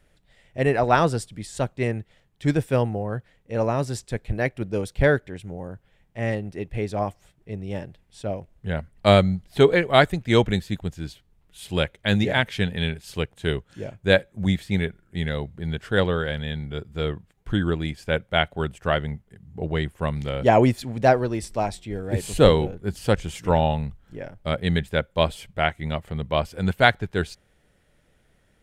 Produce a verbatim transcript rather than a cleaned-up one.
And it allows us to be sucked in to the film more. It allows us to connect with those characters more, and it pays off in the end. So yeah. Um, so it, I think the opening sequence is slick, and the yeah. action in it is slick too. Yeah. That we've seen it, you know, in the trailer and in the, the pre-release, that backwards driving away from the yeah we've that released last year, right? It's so the, it's such a strong yeah, yeah. Uh, image, that bus backing up from the bus, and the fact that there's